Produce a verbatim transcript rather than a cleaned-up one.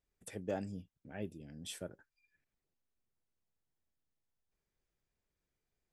بتحب انهي؟ عادي يعني مش فارقة.